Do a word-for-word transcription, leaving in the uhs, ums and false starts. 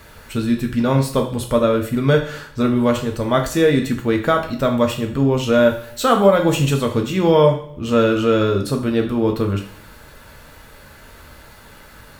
przez YouTube i non-stop mu spadały filmy, zrobił właśnie tą akcję YouTube Wake Up i tam właśnie było, że trzeba było nagłośnić, o co chodziło, że, że co by nie było, to wiesz,